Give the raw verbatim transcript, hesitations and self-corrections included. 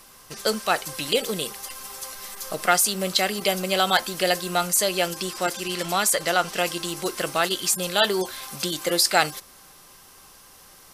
empat bilion unit. Operasi mencari dan menyelamat tiga lagi mangsa yang dikhawatiri lemas dalam tragedi bot terbalik Isnin lalu diteruskan.